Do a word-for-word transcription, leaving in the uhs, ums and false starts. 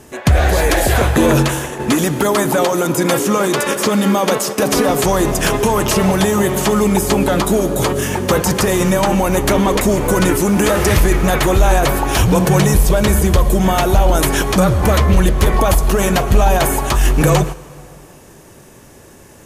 Nilibewenza olonzine Floyd Soni maba chitache avoid Poetry mu lyric fulu nisunga nkuku Patite ineomone kama kuku Nivundu ya David na Goliath Wa police waniziwa kuma allowance Backpack muli paper spray na pliers Nga